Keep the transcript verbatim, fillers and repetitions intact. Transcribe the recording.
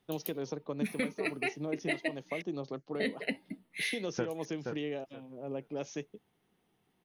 tenemos que regresar con este maestro porque si no él sí nos pone falta y nos reprueba y nos íbamos en friega a, a la clase.